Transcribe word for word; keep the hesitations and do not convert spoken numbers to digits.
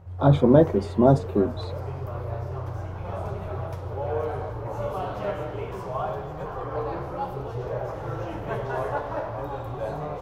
I shall make this smice cubes.